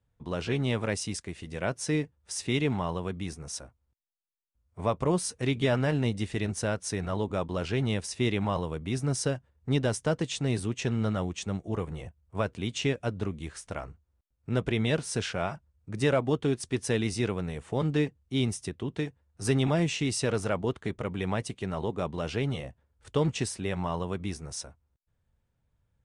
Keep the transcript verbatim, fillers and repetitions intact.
Вложения в Российской Федерации в сфере малого бизнеса. Вопрос региональной дифференциации налогообложения в сфере малого бизнеса недостаточно изучен на научном уровне, в отличие от других стран. Например, США, где работают специализированные фонды и институты, занимающиеся разработкой проблематики налогообложения, в том числе малого бизнеса.